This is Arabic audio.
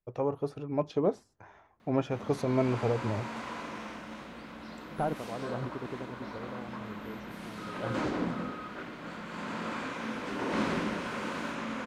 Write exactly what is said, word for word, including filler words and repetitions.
يعتبر خسر الماتش بس، ومش هيتخصم منه ثلاث نقط. انت عارف يا ابو علي، الاهلي كده كده نادي الجلاله، هم هيبداوا يشوفوا لو الاهلي كسب